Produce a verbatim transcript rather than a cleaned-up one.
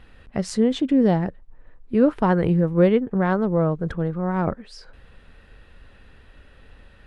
As soon as you do that, you will find that you have ridden around the world in twenty-four hours.